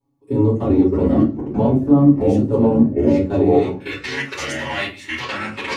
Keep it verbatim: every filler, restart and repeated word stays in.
എന്ന് അറിയപ്പെടുന്ന മൗണ്ട് വിശുദ്ധവും കലയെ